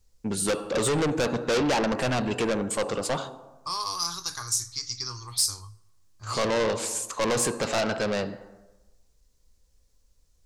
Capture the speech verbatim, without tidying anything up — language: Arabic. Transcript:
بالظبط، اظن انت كنت قايل لي على مكان قبل كده من فتره، صح؟ اه اه، هاخدك على سكتي كده ونروح سوا. امين. خلاص خلاص اتفقنا، تمام.